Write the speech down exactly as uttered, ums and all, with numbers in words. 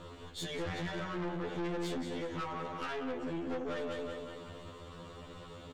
So you guys head on over here to the account. I will leave the link